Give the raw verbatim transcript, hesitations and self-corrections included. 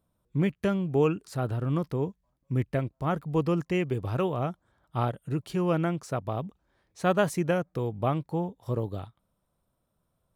ᱢᱤᱫᱴᱟᱝ ᱵᱚᱞ ᱥᱟᱫᱷᱟᱨᱚᱱᱛᱚ ᱢᱤᱫᱴᱟᱝ ᱯᱟᱨᱠ ᱵᱚᱫᱚᱞᱛᱮ ᱵᱮᱣᱦᱟᱨᱚᱜᱼᱟ ᱟᱨ ᱨᱩᱠᱷᱤᱭᱟᱹᱣᱟᱱᱟᱜ ᱥᱟᱯᱟᱵᱽ, ᱥᱟᱫᱟᱥᱤᱫᱟᱹ ᱛᱚ ᱵᱟᱝ ᱠᱚ ᱦᱚᱨᱚᱜᱟ ᱾